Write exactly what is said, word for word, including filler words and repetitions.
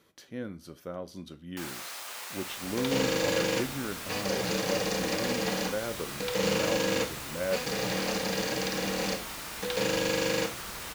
tens of thousands of years, which loomed on our ignorant eyes across the unfathomed mountains of madness.